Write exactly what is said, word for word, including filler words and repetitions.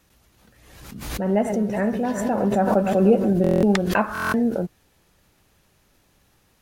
Man lässt den Tanklaster unter kontrollierten Bedingungen abfallen und